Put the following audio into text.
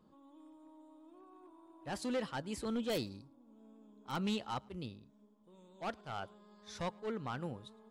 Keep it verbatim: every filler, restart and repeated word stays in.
রাসূলের হাদিস অনুযায়ী আমি আপনি অর্থাৎ সকল মানুষ